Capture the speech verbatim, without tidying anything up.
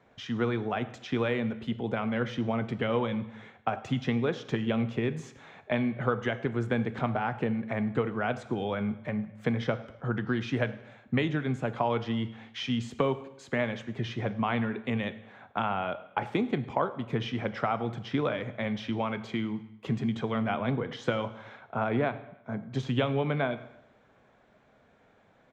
She really liked Chile and the people down there. She wanted to go and uh, teach English to young kids. And her objective was then to come back and, and go to grad school and, and finish up her degree. She had majored in psychology. She spoke Spanish because she had minored in it. Uh, I think in part because she had traveled to Chile and she wanted to continue to learn that language. So uh, yeah, uh, just a young woman at